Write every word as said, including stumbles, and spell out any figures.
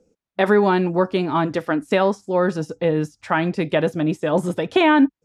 everyone working on different sales floors is, is trying to get as many sales as they can.